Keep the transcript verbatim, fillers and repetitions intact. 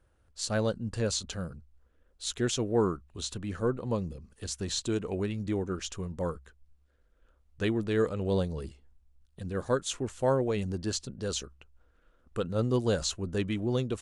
silent and taciturn. Scarce a word was to be heard among them as they stood awaiting the orders to embark. They were there unwillingly, and their hearts were far away in the distant desert, but none the less would they be willing to